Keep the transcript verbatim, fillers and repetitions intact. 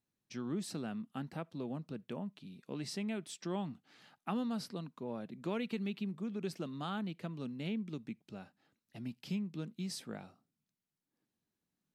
Jerusalem antaplo one donkey, oli sing out strong. Amamas lon God, God he can make him good ludus la man, he come lo name blo big bla, and me king blon Israel.